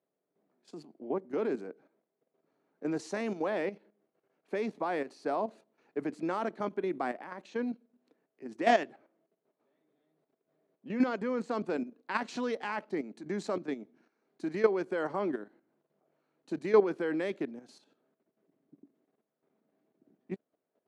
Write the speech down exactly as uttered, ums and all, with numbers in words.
He says, what good is it? In the same way, faith by itself, if it's not accompanied by action, is dead. You not doing something, actually acting to do something, to deal with their hunger, to deal with their nakedness.